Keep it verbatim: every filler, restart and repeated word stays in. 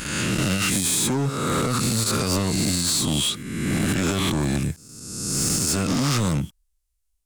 Все, как сказал Иисус, приготовили. За ужином